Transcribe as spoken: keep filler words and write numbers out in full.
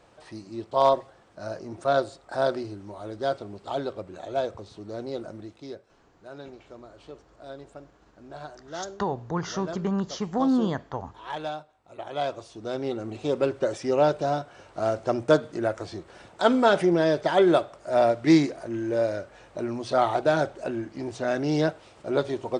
في إطار إنفاذ هذه المعالجات المتعلقة بالعلاقة السودانية الأمريكية، لأنني كما أشرت آنفا أنها Что, больше у тебя ничего нету? على العلاقة السودانية الأمريكية، بل تأثيراتها تمتد إلى كثير. أما فيما يتعلق بالمساعدات الإنسانية التي تقدم